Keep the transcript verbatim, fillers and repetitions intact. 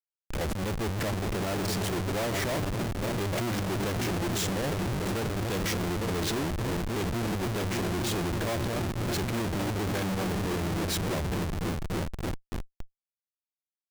Net with traffic analysis with Wireshark, intrusion detection with SMART, threat detection with Brazil, intrusion detection with Suricata, security event monitoring with Splunk.